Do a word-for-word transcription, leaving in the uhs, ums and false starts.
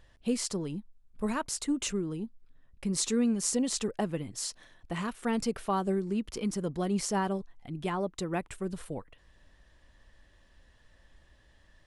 Hastily, perhaps too truly, construing the sinister evidence, the half-frantic father leaped into the bloody saddle and galloped direct for the fort.